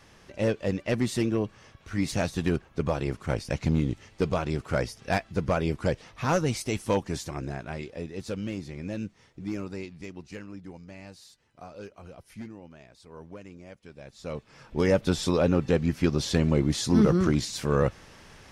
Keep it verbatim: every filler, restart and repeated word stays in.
And every single priest has to do the body of Christ, that communion, the body of Christ, that, the body of Christ. How they stay focused on that, I, it's amazing. And then, you know, they, they will generally do a mass, uh, a, a funeral mass or a wedding after that. So we have to salute. I know, Deb, you feel the same way. We salute mm-hmm. our priests for a